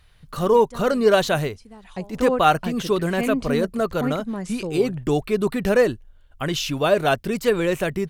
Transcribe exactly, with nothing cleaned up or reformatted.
खरोखर निराश आहे! तिथे पार्किंग शोधण्याचा प्रयत्न करणं ही एक डोकेदुखी ठरेल आणि शिवाय रात्रीच्या वेळेसाठी